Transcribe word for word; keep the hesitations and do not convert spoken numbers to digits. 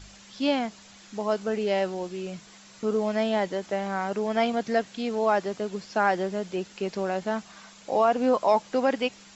ये है, बहुत बढ़िया है वो भी। रोना ही आ जाता है, हाँ रोना ही, मतलब कि वो आ जाता है, गुस्सा आ जाता है देख के थोड़ा सा। और भी अक्टूबर देख,